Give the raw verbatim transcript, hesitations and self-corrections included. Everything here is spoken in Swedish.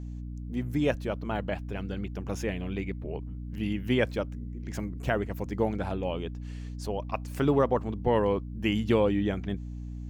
vi vet ju att de är bättre än den mittenplaceringen de ligger på. Vi vet ju att liksom Carrick har fått igång det här laget. Så att förlora bort mot Borough, det gör ju egentligen